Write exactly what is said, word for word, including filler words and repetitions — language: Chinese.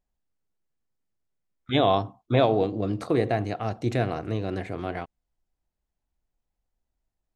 没有啊，没有，我我们特别淡定啊，地震了，那个那什么，然后